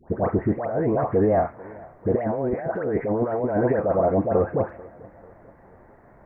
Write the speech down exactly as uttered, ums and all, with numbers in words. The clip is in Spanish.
de participar y no, sería, sería muy grato y como una buena anécdota para contar después.